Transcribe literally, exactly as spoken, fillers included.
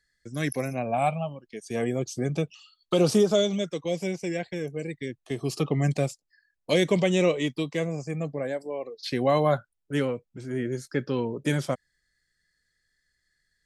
¿no? Y ponen alarma porque sí ha habido accidentes. Pero sí, esa vez me tocó hacer ese viaje de ferry que, que justo comentas. Oye, compañero, ¿y tú qué andas haciendo por allá por Chihuahua? Digo, dices que tú tienes familia.